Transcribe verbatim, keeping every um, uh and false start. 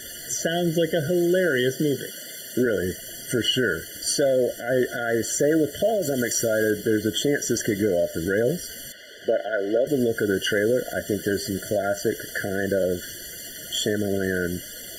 Sounds like a hilarious movie. Really, for sure. So I, I say with pause, I'm excited. There's a chance this could go off the rails, but I love the look of the trailer. I think there's some classic kind of Shyamalan